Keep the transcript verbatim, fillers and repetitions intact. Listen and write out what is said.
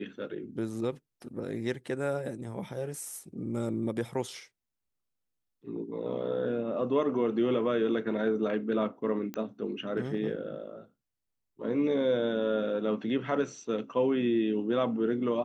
شيء غريب. بالظبط. غير كده يعني هو حارس ما, ما بيحرسش. آه، ادوار جوارديولا بقى يقول لك انا عايز لعيب بيلعب كرة من تحت ومش عارف ايه. مم. مع ان آه، لو تجيب حارس قوي وبيلعب برجله